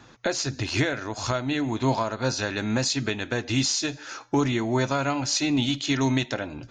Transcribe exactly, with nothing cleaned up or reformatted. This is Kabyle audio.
As-d gar uxxam-iw d uɣerbaz alemmas Ibn Badis ur yewwiḍ ara sin yikilumitren.